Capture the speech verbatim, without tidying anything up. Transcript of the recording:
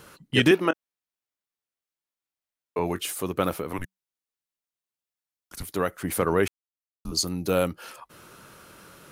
You yep. did mention, which for the benefit of Active Directory Federation, and um,